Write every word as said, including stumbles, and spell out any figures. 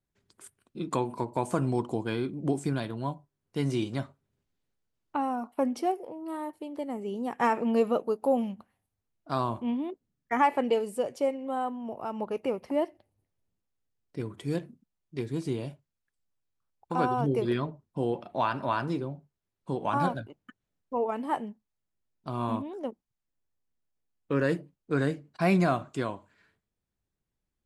Có có có phần một của cái bộ phim này đúng không? Tên gì nhỉ? Ờ, phần trước à, phim tên là gì nhỉ? À, Người vợ cuối cùng. Ờ, Ừ hứ. Cả hai phần đều dựa trên à, một, à, một cái tiểu thuyết. tiểu thuyết, tiểu thuyết gì ấy? Có phải có Ờ, hồ tiểu gì thuyết. không? Hồ oán oán gì đúng không? Hồ oán hận Ờ, à? Hồ oán hận. Ừ Ờ, hứ, đúng. ở đấy, ở đấy, hay nhờ kiểu